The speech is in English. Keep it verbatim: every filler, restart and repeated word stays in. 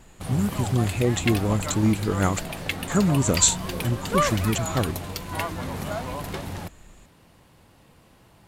Do not give my hand to your wife to lead her out. Come with us, and caution her to hurry.